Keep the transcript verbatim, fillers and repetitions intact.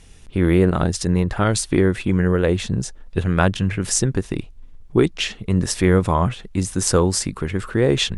He realized in the entire sphere of human relations that imaginative sympathy, which, in the sphere of art, is the sole secret of creation.